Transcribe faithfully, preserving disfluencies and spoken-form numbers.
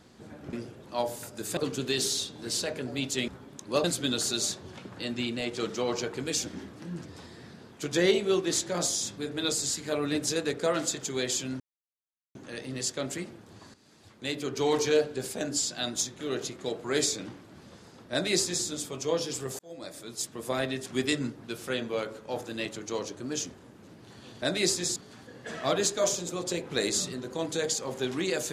Of the welcome to this, the second meeting, Defence Ministers in the NATO Georgia Commission. Today we'll discuss with Minister Sikarulidze the current situation uh, in his country, NATO Georgia Defence and Security Cooperation, and the assistance for Georgia's reform efforts provided within the framework of the NATO Georgia Commission. And the assist- Our discussions will take place in the context of the reaffirmation